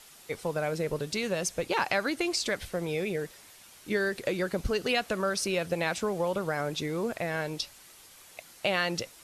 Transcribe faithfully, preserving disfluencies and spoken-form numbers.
grateful that I was able to do this. But yeah, everything's stripped from you. You're you're you're completely at the mercy of the natural world around you, and and